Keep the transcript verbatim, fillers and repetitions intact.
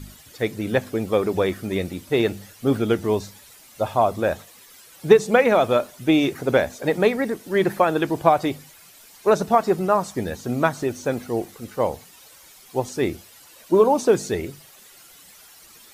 take the left-wing vote away from the N D P and move the Liberals the hard left. This may, however, be for the best, and it may re redefine the Liberal Party, well, as a party of nastiness and massive central control. We'll see. We will also see